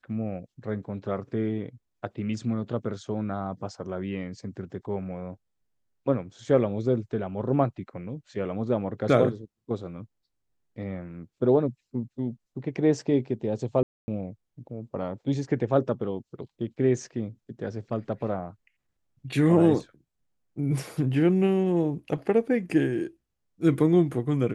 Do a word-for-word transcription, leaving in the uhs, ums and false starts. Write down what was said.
como reencontrarte a ti mismo en otra persona, pasarla bien, sentirte cómodo. Bueno, eso si hablamos del, del amor romántico, ¿no? Si hablamos de amor casual, Claro. es otra cosa, ¿no? Em, pero bueno, ¿tú, tú, tú qué crees que, que te hace falta como, como para, tú dices que te falta, pero, pero ¿qué crees que, que te hace falta para, para Yo, eso? yo no, aparte de que me pongo un poco nervioso